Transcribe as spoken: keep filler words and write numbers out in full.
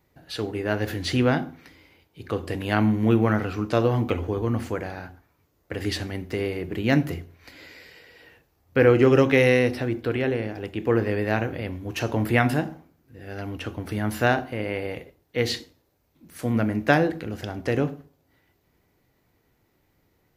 seguridad defensiva y que obtenía muy buenos resultados, aunque el juego no fuera precisamente brillante. Pero yo creo que esta victoria le, al equipo le debe dar eh, mucha confianza, le debe dar mucha confianza. Eh, es fundamental que los delanteros